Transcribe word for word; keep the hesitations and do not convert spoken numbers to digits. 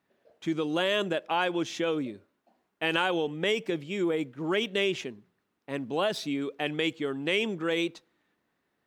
to the land that I will show you, and I will make of you a great nation, and bless you, and make your name great,